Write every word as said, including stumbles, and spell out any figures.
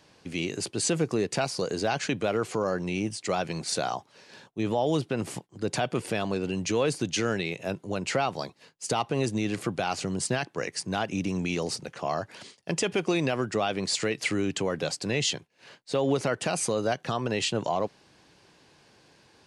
E V, specifically a Tesla, is actually better for our needs driving Sal. We've always been f- the type of family that enjoys the journey and when traveling. Stopping is needed for bathroom and snack breaks, not eating meals in the car, and typically never driving straight through to our destination. So with our Tesla, that combination of auto